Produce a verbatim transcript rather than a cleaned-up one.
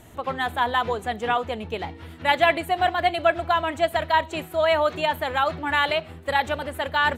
पकडून असा हल्लाबोल संजय राऊत यांनी केलाय। राज्यात डिसेंबरमध्ये निवडणुका म्हणजे सरकारची सोय होती असं राऊत म्हणाले। तर राज्यामध्ये सरकार